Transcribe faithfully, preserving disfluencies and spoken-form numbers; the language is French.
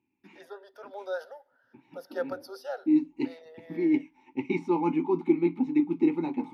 Ils ont mis tout le monde à genoux parce qu'il n'y a pas de social. Et, mais... et ils se sont rendus compte que le mec passait des coups de téléphone à quatre